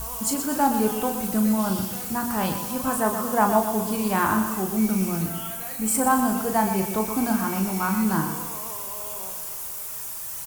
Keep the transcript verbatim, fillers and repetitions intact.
मोनसे गोदान लेपटप बिदोंमोन, नाथाय हेफाजाब होग्रा मावख'गिरिया आंखौ बुंदोंमोन बिसोर आंनो गोदान लेपटप होनो हानाय नङा होनना।